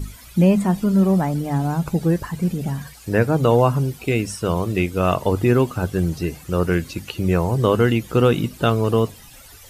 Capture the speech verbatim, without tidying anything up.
내 자손으로 말미암아 복을 받으리라. 내가 너와 함께 있어 네가 어디로 가든지 너를 지키며 너를 이끌어 이 땅으로